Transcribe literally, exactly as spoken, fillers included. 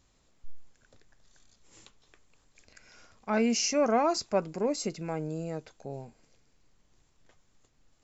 а еще раз подбросить монетку